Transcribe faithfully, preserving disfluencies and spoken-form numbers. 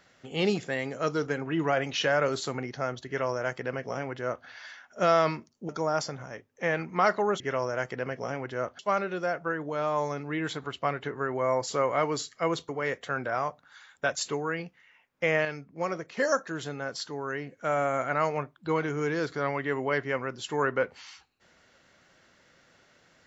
anything other than rewriting Shadows so many times to get all that academic language out. Um, with Gelassenheit. And Michael Res- get all that academic language out. Responded to that very well, and readers have responded to it very well. So I was, I was the way it turned out, that story. And one of the characters in that story, uh, and I don't want to go into who it is because I don't want to give away if you haven't read the story, but